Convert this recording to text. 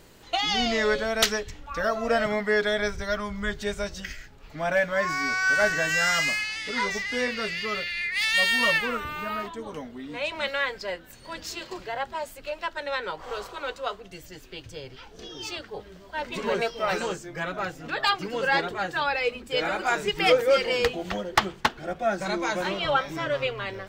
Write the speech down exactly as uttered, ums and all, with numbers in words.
Nini wetareze takabura nemombe takareze takanomechesa chi kumaraini waiziyo takadya nyama urizo kupenga zvitoro makuru makuru nyama itokorongo iyi nei mwana wanzvadzi ko Chiko gara pasi kenga pane vanhu vakuru sikona kuti wakudisrespect here Chiko kwapingo nekwazi gara pasi ndoda mukura kutaura iri tete sibetserei gara pasi gara pasi anye wamsaro ve mwana